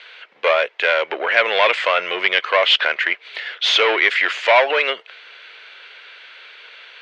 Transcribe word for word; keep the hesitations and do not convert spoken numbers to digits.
but uh, but we're having a lot of fun moving across country. So if you're following